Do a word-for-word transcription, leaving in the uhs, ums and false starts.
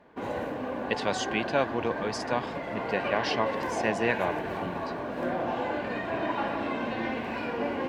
Etwas später wurde Eustach mit der Herrschaft Caesarea begründet.